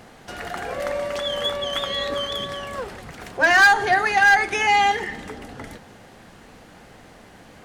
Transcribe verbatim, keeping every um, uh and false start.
Well, here we are again.